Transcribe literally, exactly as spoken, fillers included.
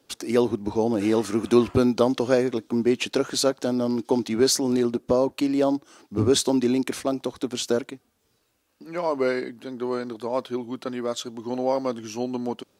heel goed begonnen, heel vroeg doelpunt, dan toch eigenlijk een beetje teruggezakt en dan komt die wissel, Neil de Pauw, Kilian, bewust om die linkerflank toch te versterken? Ja, wij, ik denk dat we inderdaad heel goed aan die wedstrijd begonnen waren met een gezonde motivatie.